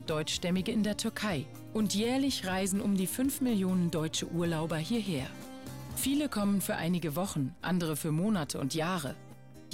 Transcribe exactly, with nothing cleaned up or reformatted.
Deutschstämmige in der Türkei und jährlich reisen um die fünf Millionen deutsche Urlauber hierher. Viele kommen für einige Wochen, andere für Monate und Jahre.